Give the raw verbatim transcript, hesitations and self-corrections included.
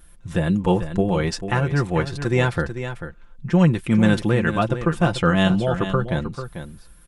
Then both boys added their voices to the effort, joined a few minutes later by the professor and Walter Perkins.